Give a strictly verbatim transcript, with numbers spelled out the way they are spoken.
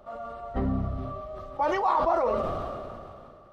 Wani wa baro